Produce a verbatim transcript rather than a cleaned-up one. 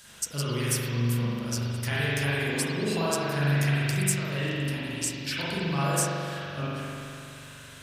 Also jetzt von, von also keine, keine großen Hochhäuser, keine, keine Glitzerwelten, keine riesigen Shoppingmalls.